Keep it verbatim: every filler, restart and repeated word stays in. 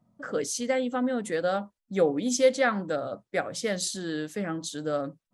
可惜，但一方面又觉得有一些这样的表现是非常值得